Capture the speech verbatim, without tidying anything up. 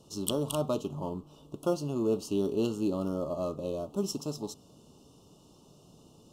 This is a very high budget home. The person who lives here is the owner of a uh, pretty successful